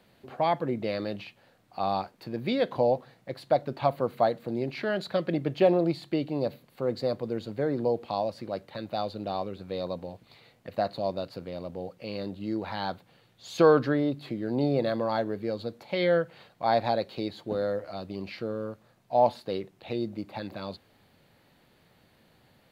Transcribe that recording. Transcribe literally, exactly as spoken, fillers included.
property damage uh, to the vehicle, expect a tougher fight from the insurance company. But generally speaking, if, for example, there's a very low policy like ten thousand dollars available, if that's all that's available, and you have surgery to your knee, an M R I reveals a tear. I've had a case where uh, the insurer, Allstate, paid the ten thousand dollars